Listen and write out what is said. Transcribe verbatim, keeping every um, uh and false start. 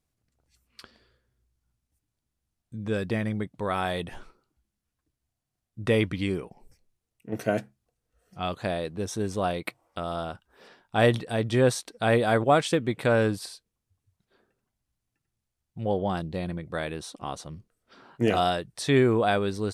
the Danny McBride debut. Okay. Okay. This is like, uh, I, I just, I, I watched it because, well, one, Danny McBride is awesome. Yeah. Uh, two, I was listening